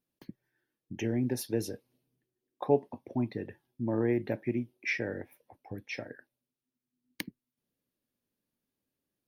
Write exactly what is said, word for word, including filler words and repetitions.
During this visit, Cope appointed Murray Deputy Sheriff of Perthshire.